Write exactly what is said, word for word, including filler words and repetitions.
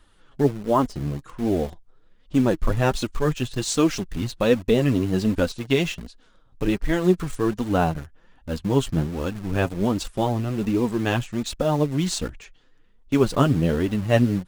were wantonly cruel. He might perhaps have purchased his social peace by abandoning his investigations, but he apparently preferred the latter, as most men would who have once fallen under the overmastering spell of research. He was unmarried and had